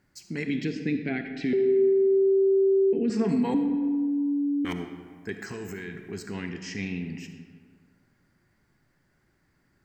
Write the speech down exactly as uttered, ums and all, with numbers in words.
maybe just think back to what was the moment that COVID was going to change